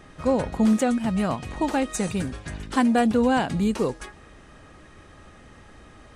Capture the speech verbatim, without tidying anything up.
공정하며 포괄적인 한반도와 미국,